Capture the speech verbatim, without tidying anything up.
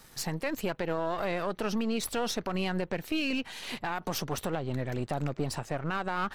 sentencia, pero eh, otros ministros se ponían de perfil. Ah, por supuesto, la Generalitat no piensa hacer nada.